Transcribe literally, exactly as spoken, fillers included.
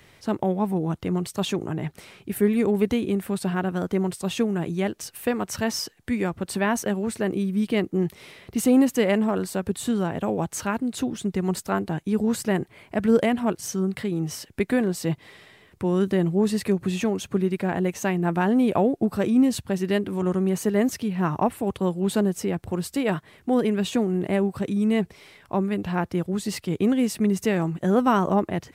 som overvåger demonstrationerne. Ifølge O V D-info så har der været demonstrationer i alt femogtres byer på tværs af Rusland i weekenden. De seneste anholdelser betyder, at over tretten tusind demonstranter i Rusland er blevet anholdt siden krigens begyndelse. Både den russiske oppositionspolitiker Alexej Navalny og Ukraines præsident Volodymyr Zelensky har opfordret russerne til at protestere mod invasionen af Ukraine. Omvendt har det russiske indrigsministerium advaret om, at